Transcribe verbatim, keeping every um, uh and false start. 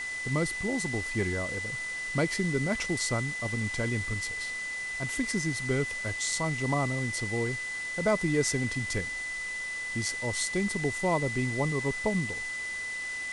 The most plausible theory, however, makes him the natural son of an Italian princess, and fixes his birth at San Germano in Savoy about the year seventeen ten, his ostensible father being one Rotondo.